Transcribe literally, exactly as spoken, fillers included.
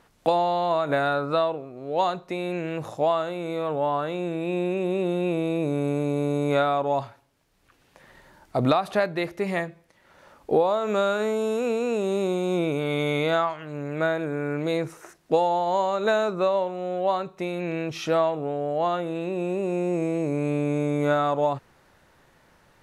قال ذرة خيرا يره. अब लास्ट आयत देखते हैं, ومن يعمل مثقال ذرة شرا يره.